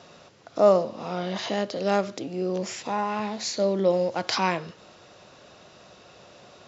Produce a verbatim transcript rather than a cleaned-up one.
Oh, I had loved you for so long a time.